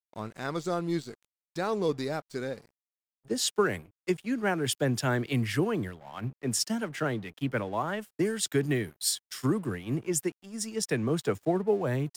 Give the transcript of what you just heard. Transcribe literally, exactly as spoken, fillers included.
on Amazon Music. Download the app today. This spring, if you'd rather spend time enjoying your lawn instead of trying to keep it alive, there's good news. TruGreen is the easiest and most affordable way